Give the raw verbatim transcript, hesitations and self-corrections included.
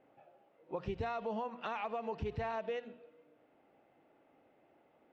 وكتابهم أعظم كتاب